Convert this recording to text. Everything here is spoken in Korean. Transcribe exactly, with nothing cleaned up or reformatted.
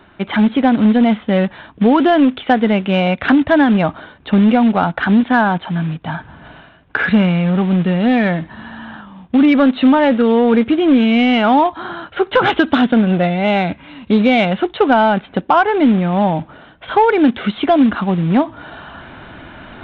장시간 운전했을 모든 기사들에게 감탄하며 존경과 감사 전합니다. 그래, 여러분들. 우리 이번 주말에도 우리 피디님, 어? 속초 가셨다 하셨는데, 이게 속초가 진짜 빠르면요, 서울이면 두 시간은 가거든요.